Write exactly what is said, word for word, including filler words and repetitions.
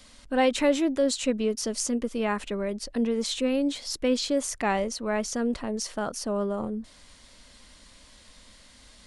But I treasured those tributes of sympathy afterwards, under the strange, spacious skies where I sometimes felt so alone.